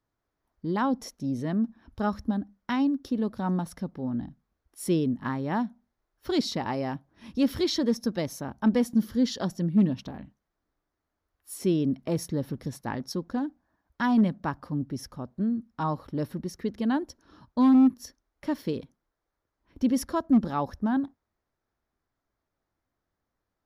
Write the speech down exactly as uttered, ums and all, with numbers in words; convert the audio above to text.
Laut diesem braucht man ein Kilogramm Mascarpone, zehn Eier, frische Eier, je frischer, desto besser, am besten frisch aus dem Hühnerstall, zehn Esslöffel Kristallzucker, eine Packung Biskotten, auch Löffelbiskuit genannt, und Kaffee. Die Biskotten braucht man